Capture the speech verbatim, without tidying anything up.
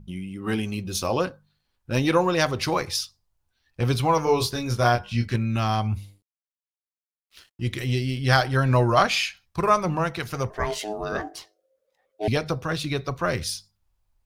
you, you really need to sell it, then you don't really have a choice. If it's one of those things that you can, um, you can, you, you ha- you're in no rush, put it on the market for the price you want. You get the price, you get the price.